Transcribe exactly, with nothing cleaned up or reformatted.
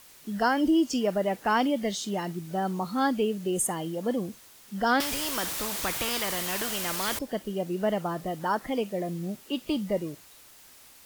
ಗಾಂಧೀಜಿಯವರ ಕಾರ್ಯದರ್ಶಿಯಾಗಿದ್ದ ಮಹಾದೇವ್ ದೇಸಾಯಿಯವರು ಗಾಂಧಿ ಮತ್ತು ಪಟೇಲರ ನಡುವಿನ ಮಾತುಕತೆಯ ವಿವರವಾದ ದಾಖಲೆಗಳನ್ನು ಇಟ್ಟಿದ್ದರು.